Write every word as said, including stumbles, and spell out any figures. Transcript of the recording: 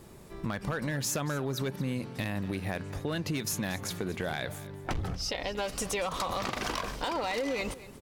My partner, Summer, was with me, and we had plenty of snacks for the drive. Sure, I'd love to do a haul. Oh, I didn't even